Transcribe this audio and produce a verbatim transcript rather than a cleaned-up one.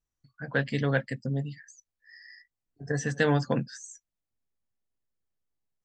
a cualquier lugar que tú me digas, mientras estemos juntos.